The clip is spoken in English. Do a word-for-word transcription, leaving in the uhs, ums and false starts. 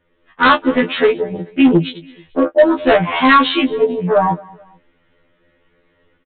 after the treatment was finished, but also how she's living her